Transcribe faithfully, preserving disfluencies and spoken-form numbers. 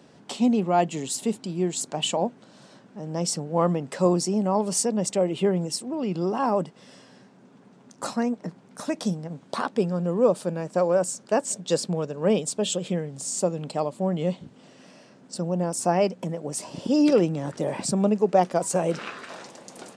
Kenny Rogers fifty-year special, uh, nice and warm and cozy, and all of a sudden I started hearing this really loud clank, uh, clicking and popping on the roof, and I thought, well, that's, that's just more than rain, especially here in Southern California. So I went outside, and it was hailing out there, so I'm going to go back outside.